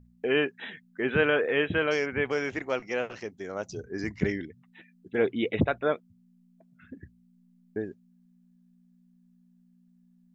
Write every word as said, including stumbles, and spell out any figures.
Eh, eso, es lo, eso es lo que te puede decir cualquier argentino, macho. Es increíble. Pero, y está todo...